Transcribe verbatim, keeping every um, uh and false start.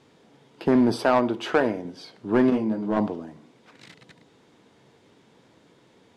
came the sound of trains ringing and rumbling.